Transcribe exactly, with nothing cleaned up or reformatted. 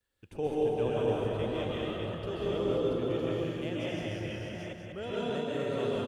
The talk to no one